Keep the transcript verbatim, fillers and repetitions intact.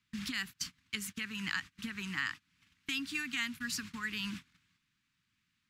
gift is giving that. Giving that. Thank you again for supporting